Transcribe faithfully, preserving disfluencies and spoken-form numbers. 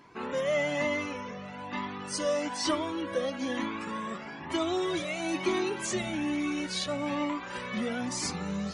最終的一個都已經知錯，讓時